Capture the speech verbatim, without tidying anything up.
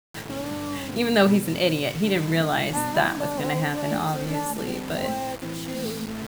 Even though he's an idiot, he didn't realize that was going to happen, obviously, but